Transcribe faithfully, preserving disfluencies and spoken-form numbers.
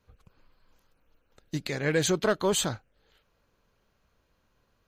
Y querer es otra cosa.